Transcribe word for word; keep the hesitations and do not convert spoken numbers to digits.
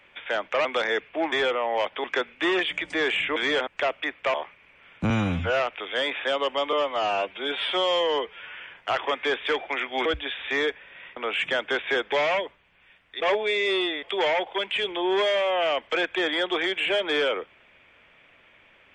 Central da República, a turca, desde que deixou de ser capital, hum. certo? Vem sendo abandonado. Isso aconteceu com os governos de ser nos que antecedeu, e o atual continua preterindo o Rio de Janeiro.